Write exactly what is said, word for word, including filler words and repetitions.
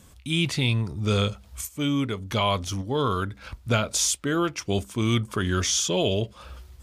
eating the food of God's word, that spiritual food for your soul,